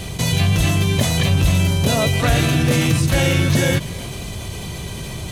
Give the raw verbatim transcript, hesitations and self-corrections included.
The friendly stranger.